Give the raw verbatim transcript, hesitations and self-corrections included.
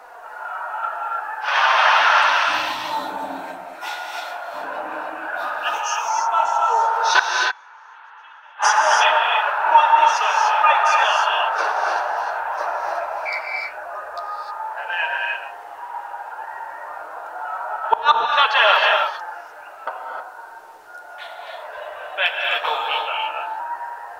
Back to the goalkeeper.